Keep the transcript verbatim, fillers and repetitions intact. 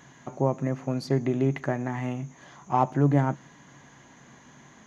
आपको अपने फ़ोन से डिलीट करना है। आप लोग यहाँ